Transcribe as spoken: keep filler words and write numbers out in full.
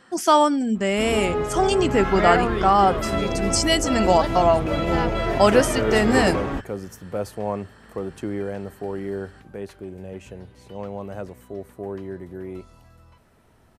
싸웠는데 성인이 되고 나니까 둘이 좀 친해지는 것 같더라고. 어렸을 때는 because it's the best one for the two-year and the four-year, basically the nation. It's the only one that has a full four-year degree.